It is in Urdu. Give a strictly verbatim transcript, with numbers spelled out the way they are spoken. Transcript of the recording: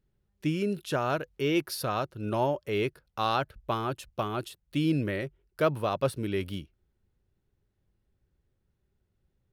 تین چار ایک سات نو ایک آٹھ پانچ پانچ تین میں کب واپس ملے گی؟